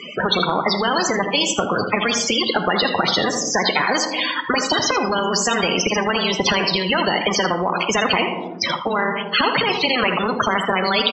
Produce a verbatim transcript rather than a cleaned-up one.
coaching call, as well as in the Facebook group. I've received a bunch of questions, such as, my steps are low some days because I want to use the time to do yoga instead of a walk. Is that okay? Or, how can I fit in my group class that I like